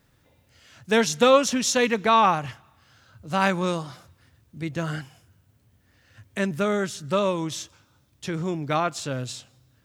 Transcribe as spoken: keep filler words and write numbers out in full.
There's those who say to God, Thy will be done. And there's those to whom God says,